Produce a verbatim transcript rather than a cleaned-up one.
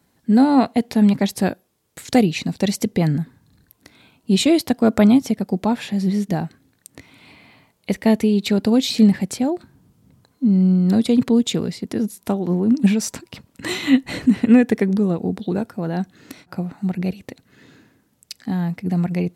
Но это, мне кажется, вторично, второстепенно. Еще есть такое понятие, как упавшая звезда. Это когда ты чего-то очень сильно хотел, но у тебя не получилось, и ты стал злым и жестоким. Ну, это как было у Булгакова, да, у Маргариты. Когда Маргарита